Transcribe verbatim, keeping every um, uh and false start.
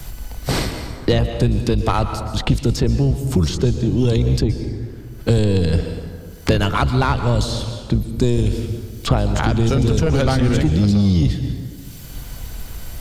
ja, den, den bare skifter tempo fuldstændig ud af ingenting. Øh, den er ret lang også. Det, det tror jeg måske ja, det er. Det er måske lige...